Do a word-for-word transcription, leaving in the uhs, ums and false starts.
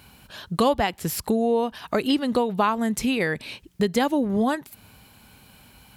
go back to school, or even go volunteer. The devil wants